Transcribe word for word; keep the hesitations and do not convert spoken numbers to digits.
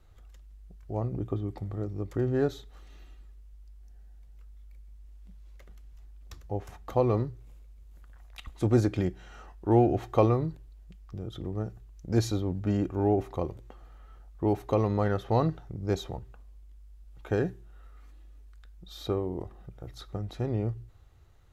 one because we compared the previous, of column. So basically row of column, let's go back. This is will be row of column, row of column minus one, this one. Okay, so let's continue.